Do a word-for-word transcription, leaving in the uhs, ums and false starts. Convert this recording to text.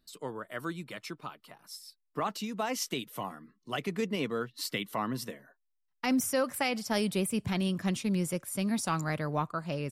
or wherever you get your podcasts. Brought to you by State Farm. Like a good neighbor, State Farm is there. I'm so excited to tell you JCPenney and country music singer-songwriter Walker Hayes